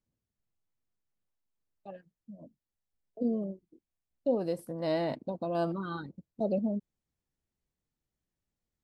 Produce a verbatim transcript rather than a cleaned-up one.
だからうん、そうですね。だからまあ、やっぱり本